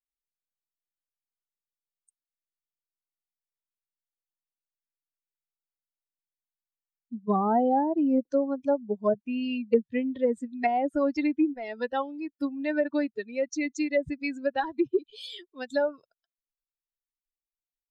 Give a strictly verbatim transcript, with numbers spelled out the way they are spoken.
वाह यार, ये तो मतलब बहुत ही डिफरेंट रेसिपी। मैं सोच रही थी मैं बताऊंगी, तुमने मेरे को इतनी अच्छी अच्छी रेसिपीज बता दी। मतलब